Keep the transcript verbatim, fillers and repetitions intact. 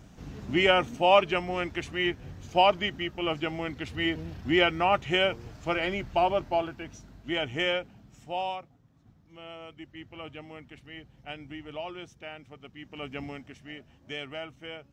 We are for Jammu and Kashmir, for the people of Jammu and Kashmir. We are not here for any power politics. We are here for uh, the people of Jammu and Kashmir, and we will always stand for the people of Jammu and Kashmir, their welfare.